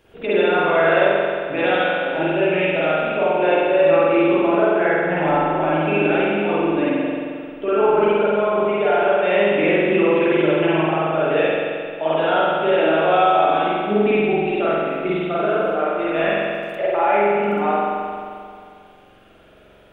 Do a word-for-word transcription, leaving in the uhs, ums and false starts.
के देना पड़ रहा है, मेरा अंदर में कराची कॉम्प्लेक्स है जहाँ पे एक सौ पंद्रह फ्लैट में वहाँ से पानी की लाइन ही मौजूद नहीं है। तो लोग बड़ी कसमकुसी की हालत में देर की लोड शेडिंग अपने मकान पर है और जनाब इसके अलावा हमारी टूटी फूटी सड़कें इस कदर बताते हैं कि आए दिन